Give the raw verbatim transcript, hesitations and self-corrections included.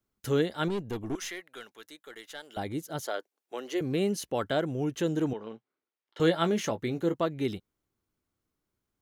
थंय आमी दगडूशेठ गणपती कडेच्यान लागींच आसात, म्हणजे मेन स्पॉटार मुळचंद्र म्हणून. थंय आमी शॉपिंग करपाक गेलीं.